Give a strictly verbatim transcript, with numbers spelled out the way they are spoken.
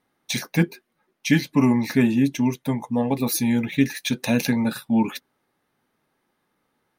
Чигтэд жил бүр үнэлгээ хийж үр дүнг Монгол Улсын ерөнхийлөгчид тайлагнах үүрэгтэй.